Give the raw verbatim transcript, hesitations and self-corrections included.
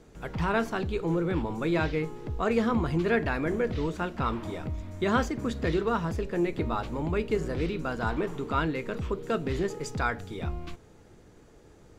अठारह साल की उम्र में मुंबई आ गए और यहाँ महिंद्रा डायमंड में दो साल काम किया। यहाँ से कुछ तजुर्बा हासिल करने के बाद मुंबई के जवेरी बाजार में दुकान लेकर खुद का बिजनेस स्टार्ट किया।